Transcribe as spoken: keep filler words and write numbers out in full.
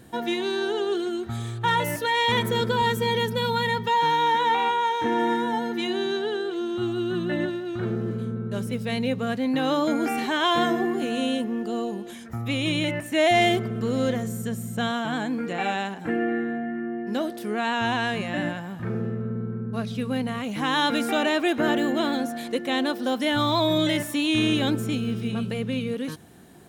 Love you. I swear to God, there is no one above you. 'Cause if anybody knows how we go, we take put us asunder. No trial. What you and I have is what everybody wants. The kind of love they only see on T V. My baby, you're the